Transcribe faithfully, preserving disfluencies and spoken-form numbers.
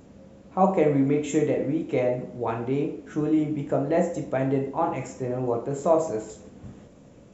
how can we make sure that we can one day truly become less dependent on external water sources